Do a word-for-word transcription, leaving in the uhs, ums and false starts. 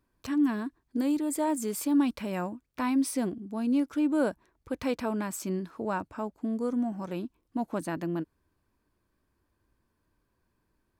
बिथाङा नैरोजा जिसे मायथाइयाव टाइम्सजों बयनिख्रुइबो फोथायथावनासिन हौवा फावखुंगुर महरै मख'जादोंमोन।